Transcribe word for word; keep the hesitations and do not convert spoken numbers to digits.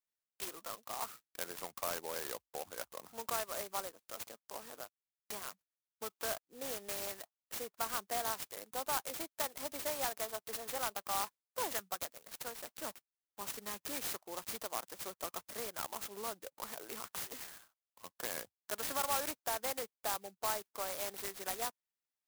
Hiltonkaan. Eli sun kaivo ei ole pohjaton. Mun kaivo ei valitettavasti ole pohjaton. Jaa. Mutta niin, niin sit vähän pelästyin. Tota, ja sitten heti sen jälkeen se otti sen selän takaa toisen paketin. Ja sit se oli se, että joo, mä ostin nää keissokuulat sitä varten, että sä voit alkaa treenaamaan sun lankemohen lihaksi. Okei. Okay. Kato, se varmaan yrittää venyttää mun paikkoja ensin, sillä jät